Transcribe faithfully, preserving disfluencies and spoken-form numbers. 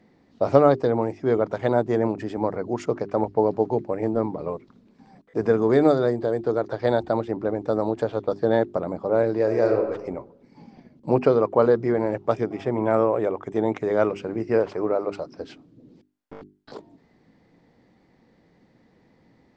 La zona este del municipio de Cartagena tiene muchísimos recursos que estamos poco a poco poniendo en valor. Desde el gobierno del Ayuntamiento de Cartagena estamos implementando muchas actuaciones para mejorar el día a día de los vecinos, muchos de los cuales viven en espacios diseminados y a los que tienen que llegar los servicios y asegurar los accesos.